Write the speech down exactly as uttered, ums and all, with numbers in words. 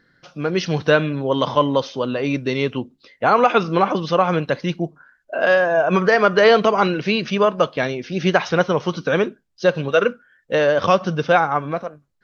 ما مش مهتم ولا خلص ولا ايه دنيته. يعني انا ملاحظ ملاحظ بصراحه من تكتيكه. آه، مبدئيا مبدئيا طبعا في في برضك يعني في في تحسينات المفروض تتعمل، سيبك من المدرب. آه، خط الدفاع عامه